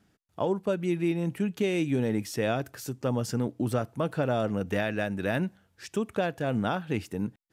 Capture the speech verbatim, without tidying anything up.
Avrupa Birliği'nin Türkiye'ye yönelik seyahat kısıtlamasını uzatma kararını değerlendiren Stuttgarter Nachrichten,